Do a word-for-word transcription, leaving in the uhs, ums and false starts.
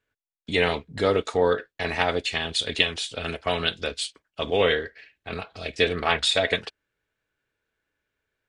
you know, go to court and have a chance against an opponent that's a lawyer and like didn't mind second.